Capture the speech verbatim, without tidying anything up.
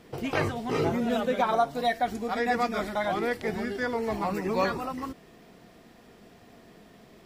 ঠিক আছে ওখানে তিনজন থেকে আলাদা করে একটা শুধু তিনশো টাকা অনেক কেজি তেল অবলম্বন